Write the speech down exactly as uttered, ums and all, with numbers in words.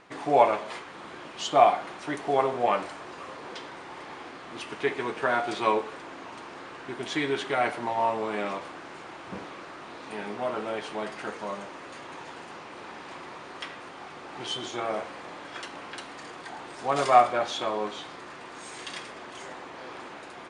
Quarter stock, three quarter one. This particular trap is oak. You can see this guy from a long way off. And what a nice light trip on it. This is uh, one of our best sellers.